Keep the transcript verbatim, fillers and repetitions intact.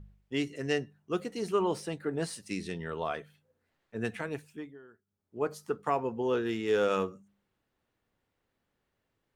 And then look at these little synchronicities in your life, and then try to figure what's the probability of